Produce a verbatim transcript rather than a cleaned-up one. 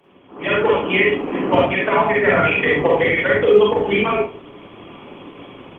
Cualquier, cualquier trabajo que se realice, porque el resto de los confirman